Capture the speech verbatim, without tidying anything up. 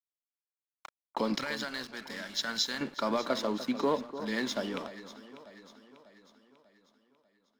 Kontraesanez betea izan zen Cabacas auziko lehen saioa.